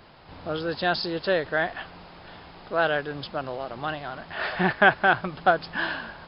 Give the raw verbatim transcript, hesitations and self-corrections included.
Those are the chances you take, right? Glad I didn't spend a lot of money on it. But